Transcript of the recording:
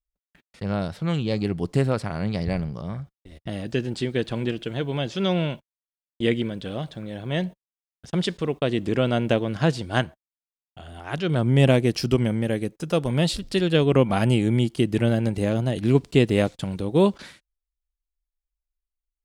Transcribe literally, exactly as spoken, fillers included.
제가 수능 이야기를 못해서 잘 아는 게 아니라는 거. 네, 어쨌든 지금까지 정리를 좀 해보면 수능 이야기 먼저 정리를 하면 삼십 퍼센트까지 늘어난다고는 하지만 아주 면밀하게 주도 면밀하게 뜯어보면 실질적으로 많이 의미 있게 늘어나는 대학은 한 일곱 개 대학 정도고